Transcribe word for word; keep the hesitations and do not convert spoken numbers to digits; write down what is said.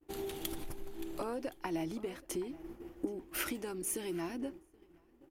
Ode à la liberté ou Freedom Serenade